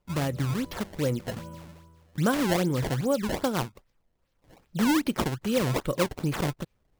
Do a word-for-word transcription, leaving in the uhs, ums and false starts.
באדיבות הקוונטה. מה היה לנו השבוע בספרד? דיון תקשורתי על השפעות כניסת